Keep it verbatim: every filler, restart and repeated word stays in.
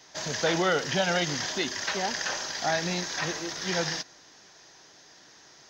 If they were generating steam. Yeah. I mean, you know,